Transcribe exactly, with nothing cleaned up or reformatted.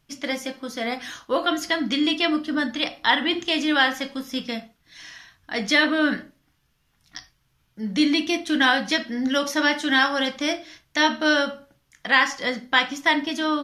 इस तरह से खुश रहे, वो कम से कम दिल्ली के मुख्यमंत्री अरविंद केजरीवाल से खुश सीखे। जब दिल्ली के चुनाव, जब लोकसभा चुनाव हो रहे थे, तब राष्ट्र पाकिस्तान के जो